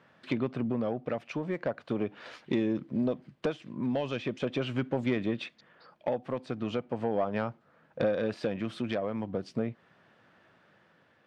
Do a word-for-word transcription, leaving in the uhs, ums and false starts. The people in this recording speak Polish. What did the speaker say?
Trybunału Praw Człowieka, który no, też może się przecież wypowiedzieć o procedurze powołania sędziów z udziałem obecnej